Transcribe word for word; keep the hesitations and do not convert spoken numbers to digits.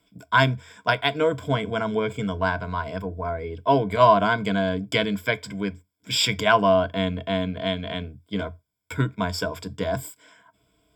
I'm, like, at no point when I'm working in the lab am I ever worried, oh god, I'm gonna get infected with Shigella and, and, and, and, you know, poop myself to death.